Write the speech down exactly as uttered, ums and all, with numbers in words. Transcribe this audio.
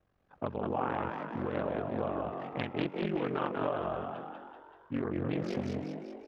of a life well loved. And if you are not loved, you are missing